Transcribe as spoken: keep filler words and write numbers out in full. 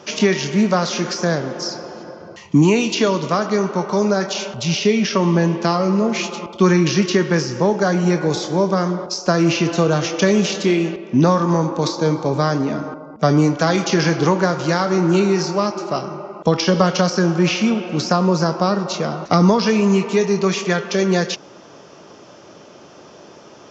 drzwi waszych serc. Miejcie odwagę pokonać dzisiejszą mentalność, w której życie bez Boga i Jego słowa staje się coraz częściej normą postępowania. Pamiętajcie, że droga wiary nie jest łatwa. Potrzeba czasem wysiłku, samozaparcia, a może i niekiedy doświadczenia